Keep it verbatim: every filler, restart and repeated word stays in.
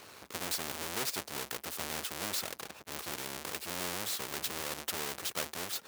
producing a holistic look at the financial news cycle, including breaking news, original editorial perspectives,